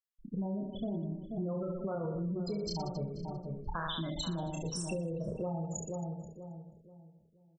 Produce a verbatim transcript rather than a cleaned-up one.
Change and overflow into dictated, passionate, tumultuous series of ways.